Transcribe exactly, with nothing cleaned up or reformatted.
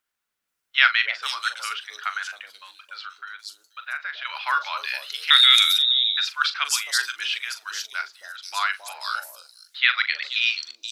Yeah, maybe yeah, some other coach can come in and do well with his recruits, but that's actually what Harbaugh did. He came out of his first couple of years at Michigan were his best years by far. He had like an eight